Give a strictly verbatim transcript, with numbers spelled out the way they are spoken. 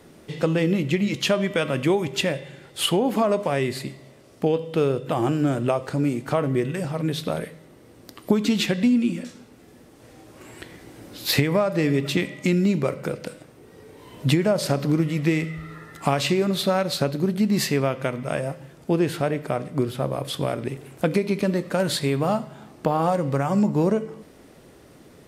इकल्ले नहीं, जिहड़ी इच्छा भी पैदा, जो इच्छा है सो फल पाए सी, पुत धन लखमी खड़ मेले हर निस्तारे, कोई चीज़ छड्डी नहीं है। सेवा दे विच इन्नी बरकत, जिहड़ा सतगुरु जी दे आशे अनुसार सतगुरु जी की सेवा करदा आ, उहदे सारे कारज गुरु साहब आप सवार दे। अगे की कहते, कर सेवा पार ब्रह्म गुर